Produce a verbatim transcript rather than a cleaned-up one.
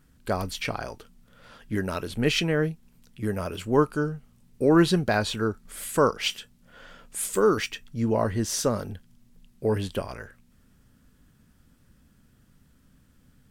God's child. You're not his missionary, you're not his worker, or his ambassador first. First, you are his son or his daughter.